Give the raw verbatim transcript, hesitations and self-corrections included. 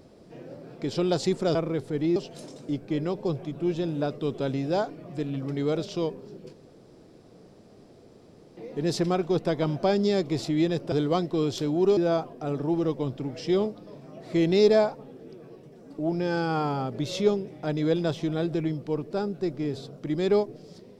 que son las cifras referidas y que no constituyen la totalidad del universo. En ese marco, esta campaña, que si bien está del Banco de Seguros, da al rubro construcción, genera una visión a nivel nacional de lo importante que es, primero,